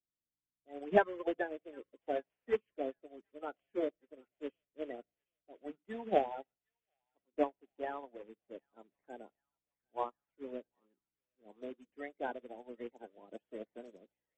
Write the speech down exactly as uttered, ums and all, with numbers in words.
And we haven't really done anything as far as fish go, so we're not sure if there's any fish in it. But we do have a couple delicate galloways that um, kind of walk through it and, you know, maybe drink out of it, although they have water source anyway.